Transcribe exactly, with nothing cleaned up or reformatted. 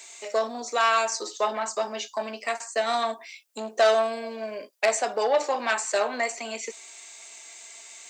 forma os laços, forma as formas de comunicação. Então, essa boa formação, né, sem esse